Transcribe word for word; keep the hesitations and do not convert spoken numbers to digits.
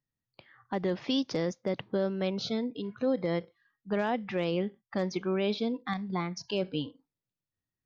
Other features that were mentioned included guardrail configuration and landscaping.